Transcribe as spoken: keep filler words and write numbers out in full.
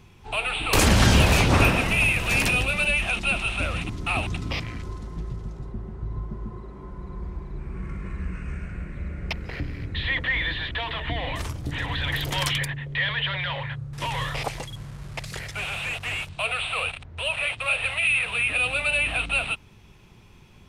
Understood. Immediately and eliminate as necessary. Out. C P, this is Delta four. There was an explosion. Damage unknown. Over. This is C P. Understood. Locate threat immediately and eliminate as necessary.